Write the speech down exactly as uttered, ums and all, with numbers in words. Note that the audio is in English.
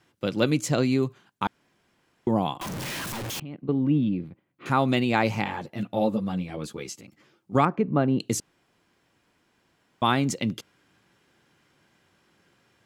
But let me tell you, I'm wrong. I can't believe how many I had and all the money I was wasting. Rocket Money is finds and